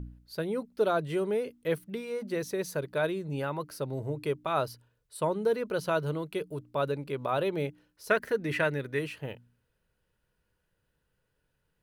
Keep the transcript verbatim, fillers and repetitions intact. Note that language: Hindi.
संयुक्त राज्यों में एफ़डीए जैसे सरकारी नियामक समूहों के पास सौंदर्य प्रसाधनों के उत्पादन के बारे में सख्त दिशानिर्देश हैं।